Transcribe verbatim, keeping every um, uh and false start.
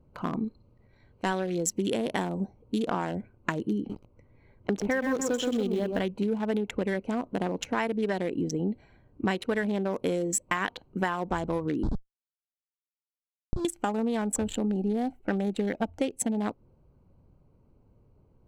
com. Valerie is V A L E R I E. I'm terrible at social media, but I do have a new Twitter account that I will try to be better at using. My Twitter handle is at Val Bible Read. Please follow me on social media for major updates and announcements.